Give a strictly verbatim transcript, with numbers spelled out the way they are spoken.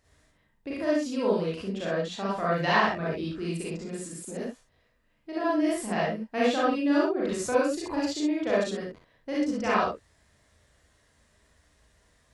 because you only can judge how far that might be pleasing to Missus Smith. And on this head, I shall be no more disposed to question your judgment than to doubt